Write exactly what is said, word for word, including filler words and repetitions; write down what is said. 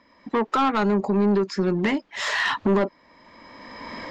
볼까라는 고민도 드는데 뭔가